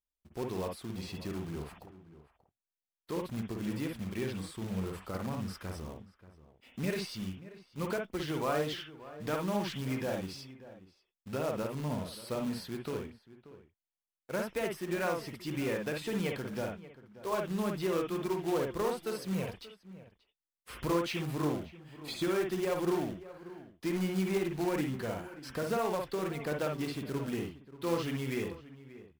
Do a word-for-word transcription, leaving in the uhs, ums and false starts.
подал отцу десятирублевку. Тот, не поглядев, небрежно сунул ее в карман и сказал: «Мерси, ну как поживаешь? Давно уж не видались». «Да, давно, самый святой». «Раз пять собирался к тебе, да все некогда. То одно дело, то другое, просто смерть». «Впрочем, вру. Все это я вру. Ты мне не верь, Боренька. Сказал во вторник отдам десять рублей. Тоже не верь».